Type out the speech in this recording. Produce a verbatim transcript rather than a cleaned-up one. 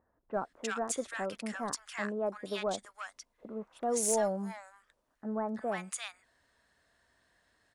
dropped his ragged coat and cap on the edge of the wood. It was so warm, and went in.